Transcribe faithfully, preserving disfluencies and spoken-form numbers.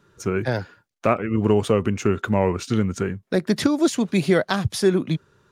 yeah. that it would also have been true if Kamara was still in the team. Like, the two of us would be here absolutely